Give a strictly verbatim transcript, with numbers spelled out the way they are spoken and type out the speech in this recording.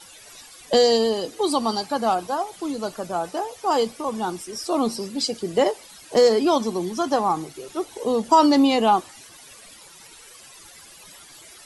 Eee, bu zamana kadar da, bu yıla kadar da gayet problemsiz, sorunsuz bir şekilde e, yolculuğumuza devam ediyorduk. E, pandemiye rağmen